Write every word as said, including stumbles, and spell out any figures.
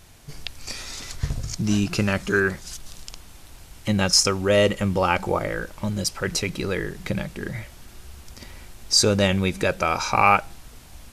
the connector, and that's the red and black wire on this particular connector. So then we've got the hot